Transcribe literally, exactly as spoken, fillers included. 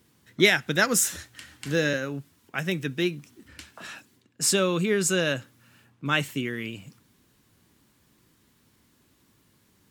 Yeah, but that was the, I think the big, so here's a, my theory.